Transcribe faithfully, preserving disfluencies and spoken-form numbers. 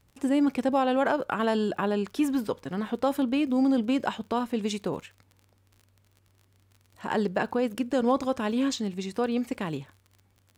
زي ما كتبوا على الورقه على ال... على الكيس بالظبط، ان انا احطها في البيض ومن البيض احطها في الفيجيتار. هقلب بقى كويس جدا واضغط عليها عشان الفيجيتار يمسك عليها.